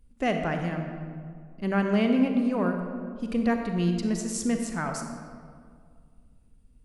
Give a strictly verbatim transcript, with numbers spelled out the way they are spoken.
fed by him, and on landing at New York, he conducted me to Missus Smith's house.